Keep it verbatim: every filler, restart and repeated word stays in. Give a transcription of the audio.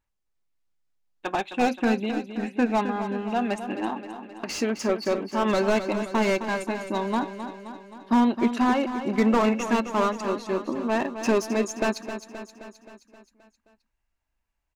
Ya bak şöyle söyleyeyim, lise zamanında mesela aşırı çalışıyordum. Tam özellikle mesela Y K S sınavına son üç ay günde on iki saat falan çalışıyordum ve çalışmayı cidden çok